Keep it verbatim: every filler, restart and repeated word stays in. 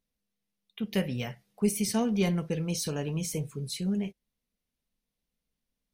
Tuttavia, questi soldi hanno permesso la rimessa in funzione